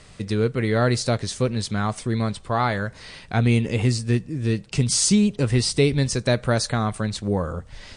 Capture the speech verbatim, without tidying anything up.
do it, but he already stuck his foot in his mouth three months prior. I mean, his the the conceit of his statements at that press conference were